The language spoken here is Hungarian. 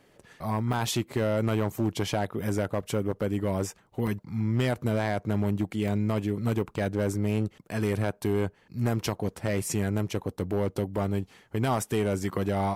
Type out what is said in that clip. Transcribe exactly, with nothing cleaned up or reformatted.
A másik nagyon furcsaság ezzel kapcsolatban pedig az, hogy miért ne lehetne mondjuk ilyen nagy, nagyobb kedvezmény elérhető nem csak ott helyszínen, nem csak ott a boltokban, hogy, hogy ne azt érezzük, hogy a,